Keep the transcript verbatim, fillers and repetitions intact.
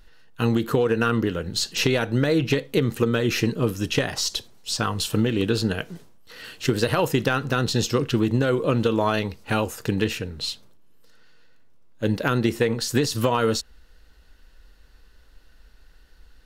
and we called an ambulance. She had major inflammation of the chest. Sounds familiar, doesn't it? She was a healthy dan dance instructor with no underlying health conditions. And Andy thinks this virus